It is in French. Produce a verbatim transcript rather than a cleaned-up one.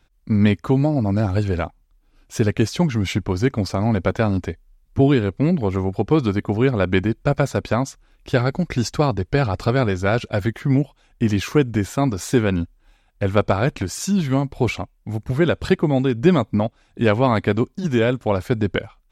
Mais comment on en est arrivé là ? C'est la question que je me suis posée concernant les paternités. Pour y répondre, je vous propose de découvrir la B D Papa Sapiens, qui raconte l'histoire des pères à travers les âges avec humour et les chouettes dessins de Sévanie. Elle va paraître le six juin prochain. Vous pouvez la précommander dès maintenant et avoir un cadeau idéal pour la fête des pères.